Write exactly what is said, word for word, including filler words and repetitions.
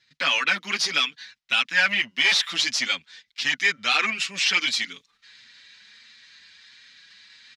টা অর্ডার করেছিলাম তাতে আমি বেশ খুশি ছিলাম। খেতে দারুণ সুস্বাদু ছিল।